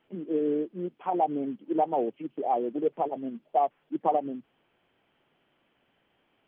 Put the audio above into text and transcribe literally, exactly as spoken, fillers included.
i-parliament ilamahhovisi ayo kule parliament staff i-parliament